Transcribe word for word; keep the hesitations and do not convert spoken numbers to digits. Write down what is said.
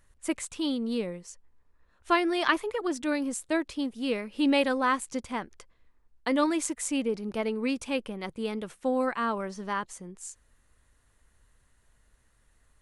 Sixteen years. Finally, I think it was during his thirteenth year, he made a last attempt, and only succeeded in getting retaken at the end of four hours of absence.